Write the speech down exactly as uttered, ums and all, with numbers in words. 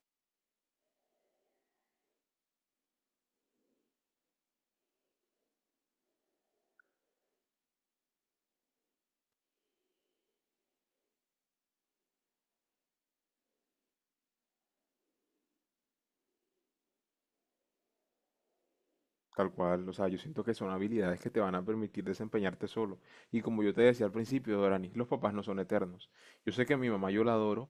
Tal cual, o sea, yo siento que son habilidades que te van a permitir desempeñarte solo. Y como yo te decía al principio, Dorani, los papás no son eternos. Yo sé que mi mamá yo la adoro,